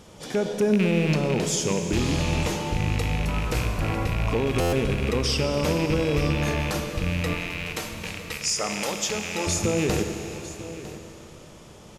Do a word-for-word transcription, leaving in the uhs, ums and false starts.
Katenuna u sobi, ko da je prošao vek. Samoća postaje